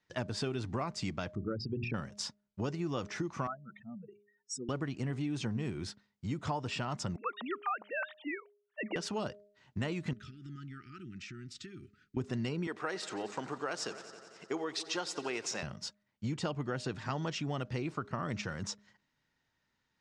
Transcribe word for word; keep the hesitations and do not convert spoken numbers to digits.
Episode is brought to you by Progressive Insurance. Whether you love true crime or comedy, celebrity interviews or news, you call the shots on what's in your podcast queue. And guess what? Now you can call them on your auto insurance too with the Name Your Price tool from Progressive. It works just the way it sounds. You tell Progressive how much you want to pay for car insurance,